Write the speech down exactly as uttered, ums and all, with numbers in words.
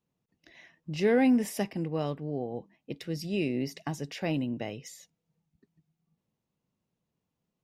During the Second World War it was used as a training base.